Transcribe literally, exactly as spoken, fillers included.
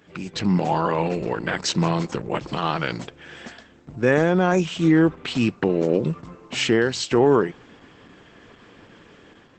be tomorrow or next month or whatnot. And then I hear people share story.